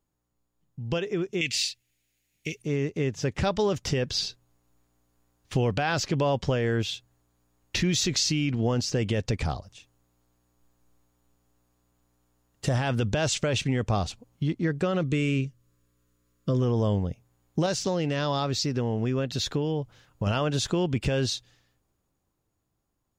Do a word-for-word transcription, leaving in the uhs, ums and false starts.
but it, it's it, it's a couple of tips for basketball players to succeed once they get to college. To have the best freshman year possible. You're going to be a little lonely. Less lonely now, obviously, than when we went to school, when I went to school, because